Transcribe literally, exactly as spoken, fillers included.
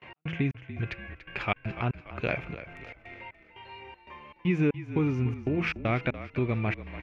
mit Krallen angreifen. Diese Impulse sind so stark, dass sogar Maschinen